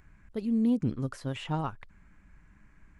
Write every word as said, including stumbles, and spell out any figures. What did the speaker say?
But you needn't look so shocked.